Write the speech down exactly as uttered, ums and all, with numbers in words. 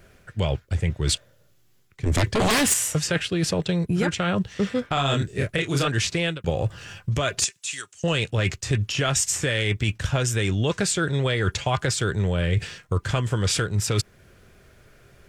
well, I think was convicted yes. of sexually assaulting yep. her child. Mm-hmm. Um, it, it was understandable. But to your point, like to just say because they look a certain way or talk a certain way or come from a certain social